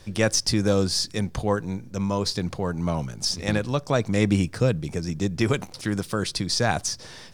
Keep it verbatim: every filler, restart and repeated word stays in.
gets to those important, the most important moments. Mm-hmm. And it looked like maybe he could, because he did do it through the first two sets.